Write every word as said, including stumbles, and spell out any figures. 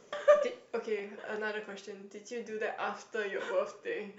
did okay another question did you do that after your birthday